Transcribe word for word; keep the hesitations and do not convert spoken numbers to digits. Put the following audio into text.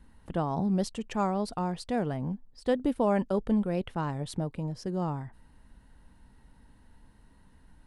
Vidal, Mister Charles R. Sterling, stood before an open grate fire smoking a cigar.